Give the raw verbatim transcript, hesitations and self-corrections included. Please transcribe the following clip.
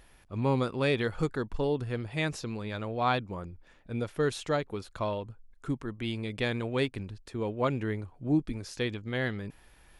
A moment later, Hooker pulled him handsomely on a wide one, and the first strike was called, Cooper being again awakened to a wondering, whooping state of merriment.